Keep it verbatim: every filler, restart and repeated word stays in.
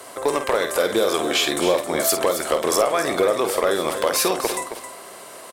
Законопроект, обязывающий глав муниципальных образований, городов, районов, поселков